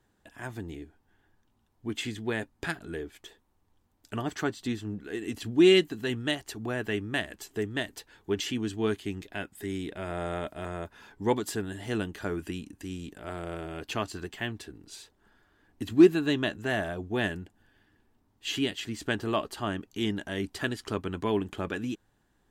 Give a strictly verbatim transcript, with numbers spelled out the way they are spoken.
Avenue, which is where Pat lived. And I've tried to do some... It's weird that they met where they met. They met when she was working at the uh, uh, Robertson and Hill and Co., the, the uh, chartered accountants. It's weird that they met there when she actually spent a lot of time in a tennis club and a bowling club at the